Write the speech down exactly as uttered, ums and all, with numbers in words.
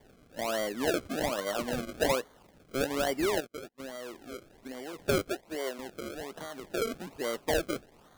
uh, yes, more. I mean, so, and the idea is that, you know, you know, we're so fixated and we're so more conversations there, focused